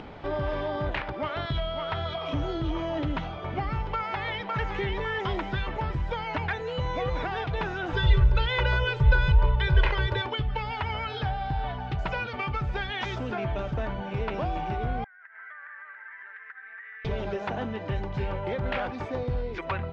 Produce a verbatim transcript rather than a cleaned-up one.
Everybody say